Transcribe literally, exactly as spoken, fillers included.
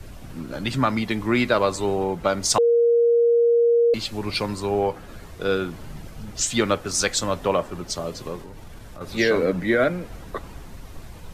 nicht mal Meet and Greet, aber so beim Sound, wo du schon so äh, vierhundert bis sechshundert Dollar für bezahlst oder so. Also Hier, schon... Björn,